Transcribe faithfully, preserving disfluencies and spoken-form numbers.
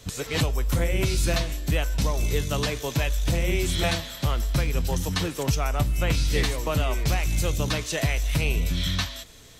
The killer with crazy. Death Row is the label that pays me. Unfadable, so please don't try to fake this. But uh, back to the lecture at hand.